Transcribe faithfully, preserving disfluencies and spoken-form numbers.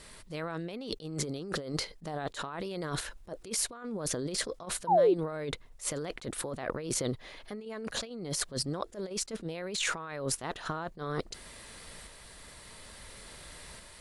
There are many inns in England that are tidy enough, but this one was a little off the main road, selected for that reason, and the uncleanness was not the least of Mary's trials that hard night.